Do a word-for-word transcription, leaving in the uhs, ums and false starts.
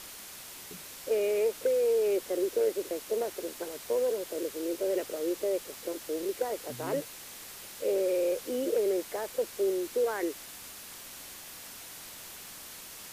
Este servicio de subgestión va a ser para todos los establecimientos de la provincia de gestión pública estatal. Uh-huh. eh, y en el caso puntual